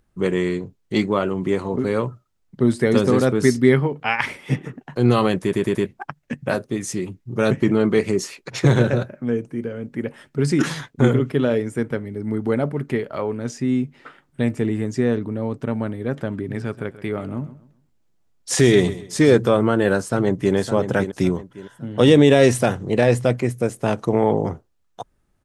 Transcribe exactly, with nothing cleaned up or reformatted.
veré igual un viejo Pu- feo. Pues usted ha visto a Entonces, Brad Pitt pues, viejo. Ah. no, mentira, mentira. Brad Pitt sí, Brad Pitt no envejece. Mentira, mentira. Pero sí, yo creo que la de Einstein también es muy buena porque aún así la inteligencia de alguna u otra manera también es atractiva, ¿no? Sí, sí, de todas maneras también tiene su atractivo. Oye, Ujú. mira esta, mira esta que esta está como